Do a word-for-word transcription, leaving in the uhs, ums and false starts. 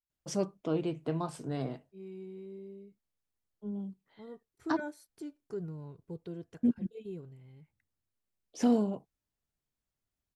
そっと入れてますね。えー、うん。あの、プあ、ラスチックのボトルってうん、軽いよね。そう。